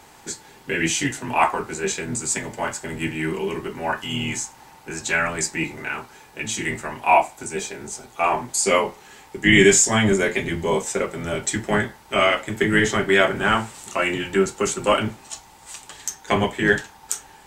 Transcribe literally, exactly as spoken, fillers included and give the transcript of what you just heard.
maybe shoot from awkward positions. The single point is going to give you a little bit more ease. This is generally speaking now, and shooting from off positions. Um, so the beauty of this sling is that it can do both. Set up in the two-point uh, configuration like we have it now. All you need to do is push the button, come up here,